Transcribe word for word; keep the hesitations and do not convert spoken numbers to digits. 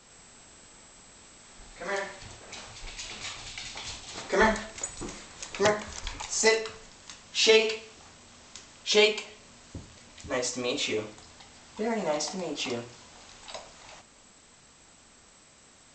Come here. Come here. Come here. Sit. Shake. Shake. Nice to meet you. Very nice to meet you.